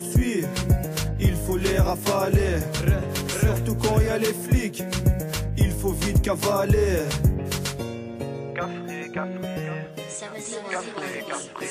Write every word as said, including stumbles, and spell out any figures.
Suis, il faut les rafaler, surtout quand y a les flics, il faut vite cavaler. Café, café, café, café.